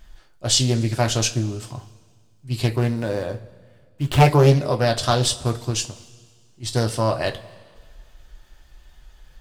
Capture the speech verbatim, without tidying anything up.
og sige, at vi kan faktisk også skyde udefra. Vi kan gå ind, øh, vi kan gå ind og være træls på et kryds nu, i stedet for at